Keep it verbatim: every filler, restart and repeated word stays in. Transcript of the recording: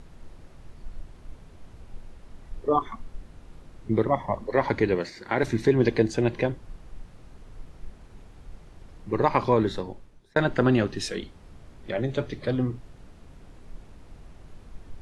بالراحة بالراحة بالراحة كده بس، عارف الفيلم ده كان سنة كام؟ بالراحة خالص اهو. سنة تمانية وتسعين. يعني انت بتتكلم